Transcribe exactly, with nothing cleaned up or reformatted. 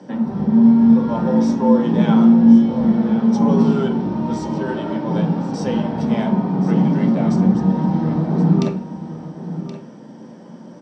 From the whole story down, to elude the security people that say you can't bring the drink downstairs.